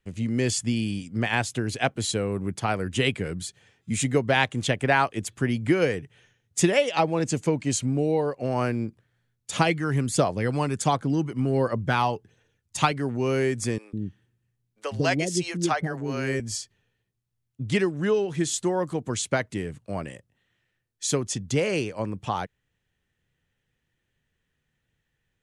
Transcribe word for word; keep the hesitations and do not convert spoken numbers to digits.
If you missed the Masters episode with Tyler Jacobs, you should go back and check it out. It's pretty good. Today, I wanted to focus more on Tiger himself. Like, I wanted to talk a little bit more about Tiger Woods and the, the legacy, legacy of Tiger, Tiger Woods, get a real historical perspective on it. So today on the pod,